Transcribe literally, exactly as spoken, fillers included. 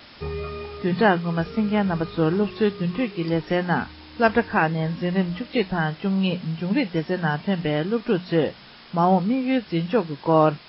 Dunja ngoma singya nabazo lupsu dunju gilese na labda kanen zinim chukji tan chungi njungri dese na tembe lupju zi mao mingyu zinjo gukor